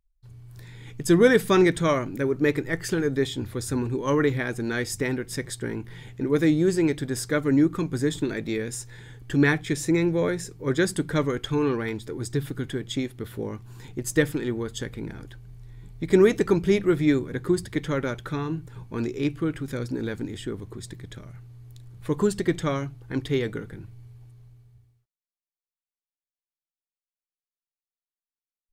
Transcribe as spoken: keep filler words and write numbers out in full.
It's a really fun guitar that would make an excellent addition for someone who already has a nice standard six string, and whether you're using it to discover new compositional ideas, to match your singing voice, or just to cover a tonal range that was difficult to achieve before, it's definitely worth checking out. You can read the complete review at acoustic guitar dot com on the April two thousand eleven issue of Acoustic Guitar. For Acoustic Guitar, I'm Teja Gurkan.